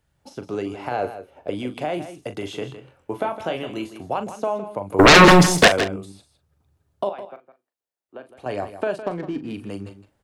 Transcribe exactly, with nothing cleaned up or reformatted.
possibly have a U K edition without playing at least one song from the Rolling Stones. Alright, let's play our first song of the evening.